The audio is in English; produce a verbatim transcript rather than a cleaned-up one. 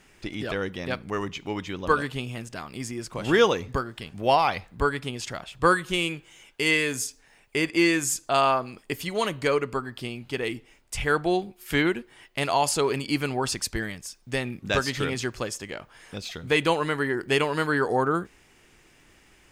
to eat yep. there again, yep. where would you, what would you eliminate? Burger King, hands down. Easiest question. Really? Burger King. Why? Burger King is trash. Burger King is, it is, um, if you want to go to Burger King, get a terrible food and also an even worse experience, then That's Burger true. King is your place to go. That's true. They don't remember your, they don't remember your order.